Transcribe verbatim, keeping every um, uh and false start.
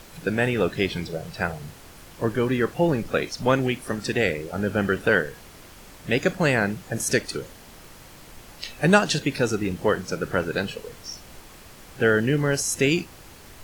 at the many locations around town. Or go to your polling place one week from today on November third. Make a plan and stick to it. And not just because of the importance of the presidential race. There are numerous state,